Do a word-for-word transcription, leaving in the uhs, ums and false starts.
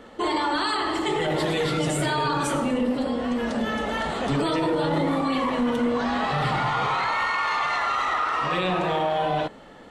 Congratulations. Nasawa ako sa beautiful. Gwapo-gwapo mo yan. Ayan,